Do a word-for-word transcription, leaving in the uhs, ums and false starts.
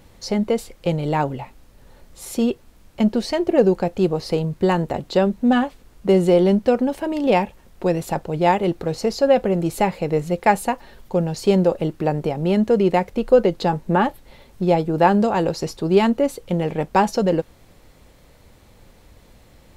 docentes en el aula. Si en tu centro educativo se implanta Jump Math, desde el entorno familiar puedes apoyar el proceso de aprendizaje desde casa conociendo el planteamiento didáctico de Jump Math y ayudando a los estudiantes en el repaso de los